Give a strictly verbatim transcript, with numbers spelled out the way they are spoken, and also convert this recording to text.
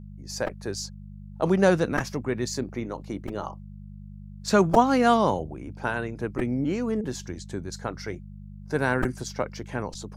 sectors, and we know that National Grid is simply not keeping up. So why are we planning to bring new industries to this country that our infrastructure cannot support?